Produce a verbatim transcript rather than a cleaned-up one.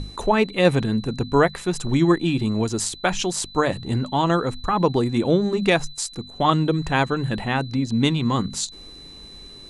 Quite evident that the breakfast we were eating was a special spread in honor of probably the only guests the Quondam Tavern had had these many months.